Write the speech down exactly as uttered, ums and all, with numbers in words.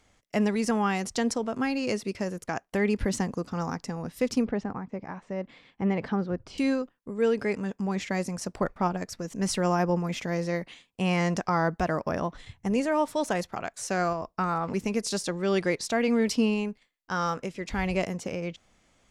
And the reason why it's gentle but mighty is because it's got thirty percent gluconolactone with fifteen percent lactic acid. And then it comes with two really great mo- moisturizing support products with Mister Reliable Moisturizer and our Better Oil. And these are all full-size products. So um, we think it's just a really great starting routine um, if you're trying to get into age.